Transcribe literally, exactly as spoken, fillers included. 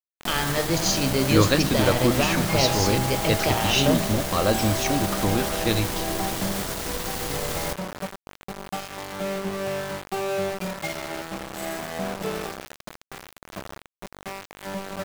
Le reste de la pollution phosphorée est traité chimiquement par l'adjonction de chlorure ferrique.